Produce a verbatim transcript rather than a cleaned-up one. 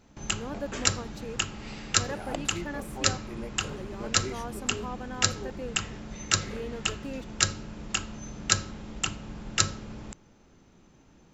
दद्मः चेत् परपरीक्षणस्य भयानका सम्भावना वर्तते, येन गतेषु